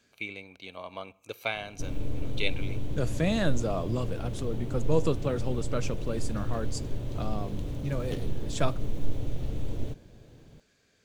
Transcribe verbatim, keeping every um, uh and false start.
feeling, you know, among the fans and, you know, generally? The fans uh, love it, absolutely, because both those players hold a special place in our hearts. Um, you know, it, Schalke